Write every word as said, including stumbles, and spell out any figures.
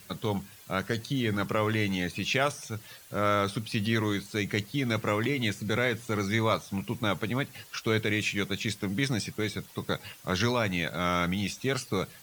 о том, какие направления сейчас э, субсидируются и какие направления собираются развиваться. Но тут надо понимать, что это речь идет о чистом бизнесе, то есть это только желание э, министерства